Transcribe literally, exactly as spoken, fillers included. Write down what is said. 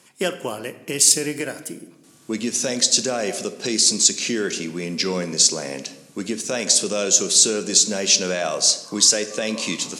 e al quale essere grati. We give thanks today for the peace and security we enjoy in this land. We give thanks for those who have served this nation of ours. We say thank you to the